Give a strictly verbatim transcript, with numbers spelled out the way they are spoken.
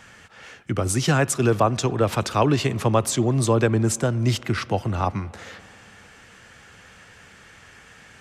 Über sicherheitsrelevante oder vertrauliche Informationen soll der Minister nicht gesprochen haben.